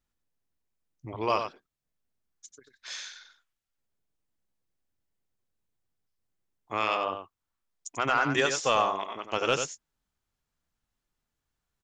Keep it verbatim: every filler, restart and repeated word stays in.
والله. آه. انا عندي يا اسطى مدرسة